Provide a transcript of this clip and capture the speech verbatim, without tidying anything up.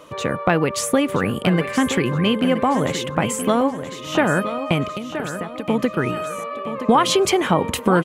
by which slavery in the country may be abolished by slow, sure, and imperceptible degrees. Washington hoped for